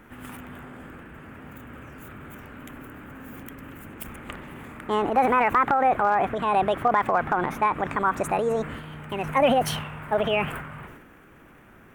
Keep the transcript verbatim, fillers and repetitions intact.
And it doesn't matter if I pulled it or if we had a big four by four pulling us, that would come off just that easy. And this other hitch over here